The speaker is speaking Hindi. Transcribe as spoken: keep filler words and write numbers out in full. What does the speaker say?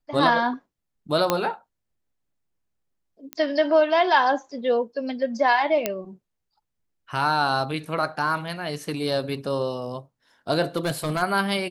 बोला हाँ, बोला बोला। तुमने बोला लास्ट जोक तो मतलब जा रहे हो? हाँ, अभी थोड़ा काम है ना, इसीलिए अभी तो। अगर तुम्हें सुनाना है